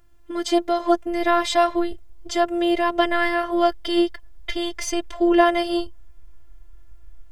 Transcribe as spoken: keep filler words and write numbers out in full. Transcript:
मुझे बहुत निराशा हुई जब मेरा बनाया हुआ केक ठीक से फूला नहीं।